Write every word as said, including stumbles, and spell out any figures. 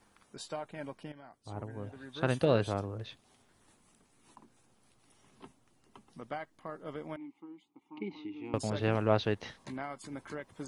The stock handle came out. So salen todas esas barbudas. The back part of it went in first. ¿Qué sé yo? ¿Cómo se llama el vaso este? And now it's in the correct position.